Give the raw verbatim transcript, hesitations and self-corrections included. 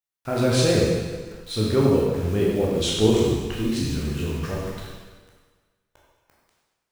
As I say, Sir Gilbert can make what disposal pleases of his own property.